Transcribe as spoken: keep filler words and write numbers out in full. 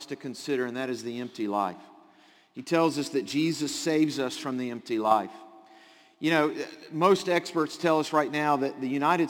to consider, and that is the empty life. He tells us that Jesus saves us from the empty life. You know, most experts tell us right now that the United